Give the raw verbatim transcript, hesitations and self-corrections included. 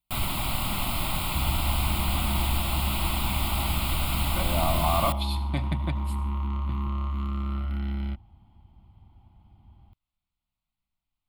يعني ما اعرفش.